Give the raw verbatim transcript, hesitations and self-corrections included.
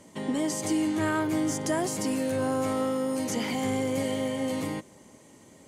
Misty mountains, dusty roads ahead.